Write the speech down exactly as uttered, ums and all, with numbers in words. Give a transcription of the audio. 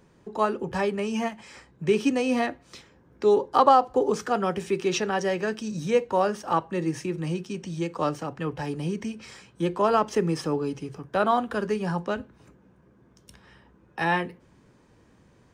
Call उठाई नहीं है, देखी नहीं है, तो अब आपको उसका नोटिफिकेशन आ जाएगा कि ये कॉल्स आपने रिसीव नहीं की थी, ये कॉल्स आपने उठाई नहीं थी, ये कॉल आपसे मिस हो गई थी। तो टर्न ऑन कर दे यहाँ पर एंड